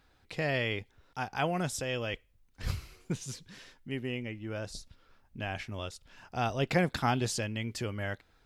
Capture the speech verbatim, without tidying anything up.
Okay. I, I want to say, like, this is me being a U S nationalist, uh, like kind of condescending to America.